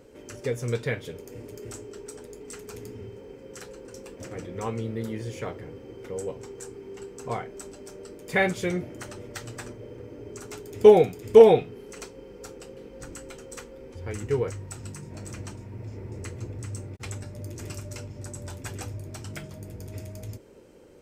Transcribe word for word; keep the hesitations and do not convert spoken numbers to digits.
Let's get some attention. I did not mean to use a shotgun. So well. Alright. Tension. Boom. Boom. That's how you do it.